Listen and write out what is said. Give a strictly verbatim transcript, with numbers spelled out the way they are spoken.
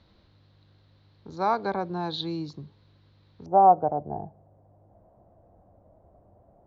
загородная жизнь загородная